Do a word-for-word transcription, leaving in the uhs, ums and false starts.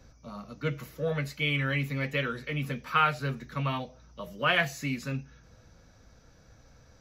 uh, a good performance gain or anything like that, or anything positive to come out of last season.